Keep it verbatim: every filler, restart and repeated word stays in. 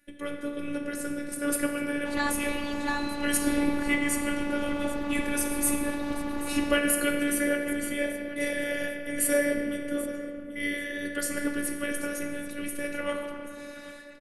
Y pronto con la persona que estaba escapando de la policía, parezco un genio superdotado y entra a su oficina. Y para esconderse de la policía, eh, en ese momento, eh, el personaje principal estaba haciendo una entrevista de trabajo.